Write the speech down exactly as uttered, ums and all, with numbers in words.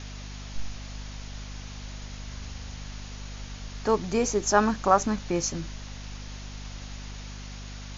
топ десять самых классных песен